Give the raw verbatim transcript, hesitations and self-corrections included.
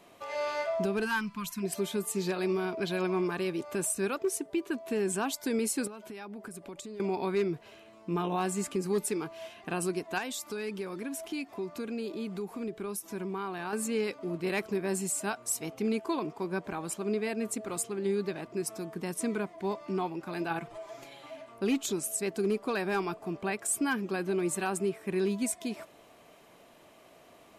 Dobar dan, poštovani slušalci, želim, želim vam Marija Vitas. Vjerojatno se pitate zašto emisiju Zlata jabuka započinjemo ovim maloazijskim zvucima. Razlog je taj što je geografski, kulturni i duhovni prostor Male Azije u direktnoj vezi sa Svetim Nikolom, koga pravoslavni vernici proslavljaju devetnaestog decembra po novom kalendaru. Ličnost Svetog Nikole je veoma kompleksna, gledano iz raznih religijskih,